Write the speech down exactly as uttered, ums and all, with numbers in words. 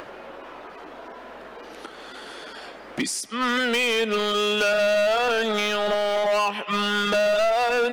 بسم الله الرحمن